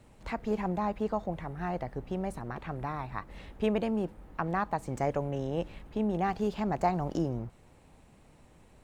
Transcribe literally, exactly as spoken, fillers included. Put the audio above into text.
ถ้าพี่ทำได้พี่ก็คงทำให้แต่คือพี่ไม่สามารถทำได้ค่ะพี่ไม่ได้มีอำนาจตัดสินใจตรงนี้พี่มีหน้าที่แค่มาแจ้งน้องอิง